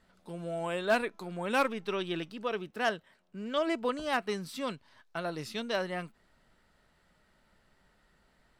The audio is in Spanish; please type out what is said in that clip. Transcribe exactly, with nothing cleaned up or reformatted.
como el, como el árbitro y el equipo arbitral no le ponía atención a la lesión de Adrián